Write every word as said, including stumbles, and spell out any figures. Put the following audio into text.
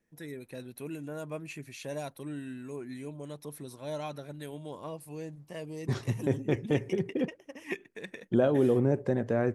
انت كانت بتقول ان انا بمشي في الشارع طول الو- اليوم وانا طفل صغير اقعد اغني قوم اقف وانت بتكلمني. لا، والاغنيه التانيه بتاعت